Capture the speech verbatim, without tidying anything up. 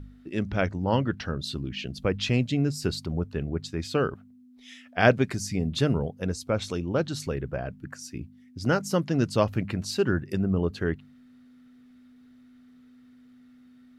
impact longer-term solutions by changing the system within which they serve. Advocacy in general, and especially legislative advocacy, is not something that's often considered in the military.